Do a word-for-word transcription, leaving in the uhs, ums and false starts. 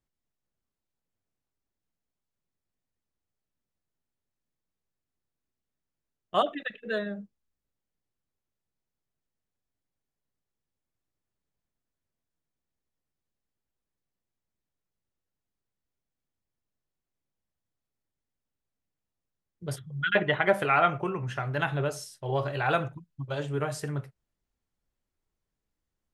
اه كده كده يعني. بس خد بالك دي حاجه في العالم كله، مش عندنا احنا بس، هو العالم كله ما بقاش بيروح السينما كتير.